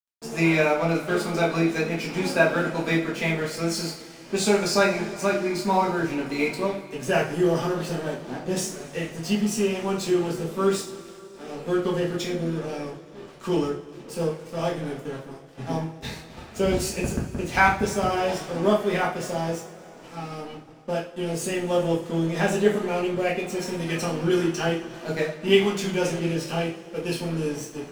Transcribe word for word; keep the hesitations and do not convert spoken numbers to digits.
The uh, one of the first ones, I believe, that introduced that vertical vapor chamber. So this is just sort of a slightly, slightly smaller version of the A twelve. Exactly, you are one hundred percent right. This, it, the T P C eight twelve was the first uh, vertical vapor chamber uh, cooler. So, so I can verify. Um, so it's it's it's half the size, or roughly half the size, um, but you know, same level of cooling. It has a different mounting bracket system that gets on really tight. Okay. The eight twelve doesn't get as tight, but this one is.